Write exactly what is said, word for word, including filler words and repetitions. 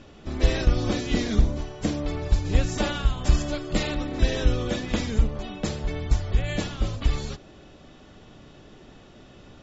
Middle with you. Yes, I'm stuck in the middle with you.